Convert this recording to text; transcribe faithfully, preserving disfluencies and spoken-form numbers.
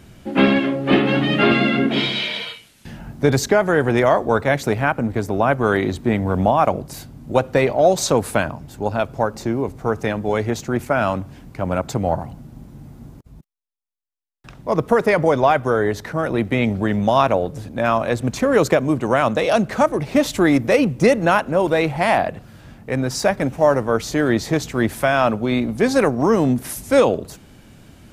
The discovery of the artwork actually happened because the library is being remodeled. What they also found. We'll have part two of Perth Amboy History Found coming up tomorrow. Well, the Perth Amboy Library is currently being remodeled. Now, as materials got moved around, they uncovered history they did not know they had. In the second part of our series, History Found, we visit a room filled